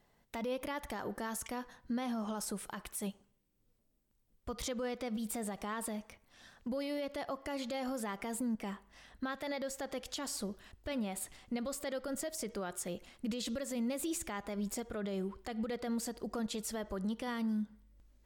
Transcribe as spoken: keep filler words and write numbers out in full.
Tady je krátká ukázka mého hlasu v akci. Potřebujete více zakázek? Bojujete o každého zákazníka? Máte nedostatek času, peněz, nebo jste dokonce v situaci, když brzy nezískáte více prodejů, tak budete muset ukončit své podnikání?